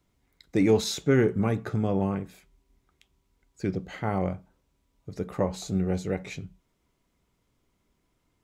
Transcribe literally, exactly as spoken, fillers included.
that your spirit might come alive through the power of the cross and the resurrection.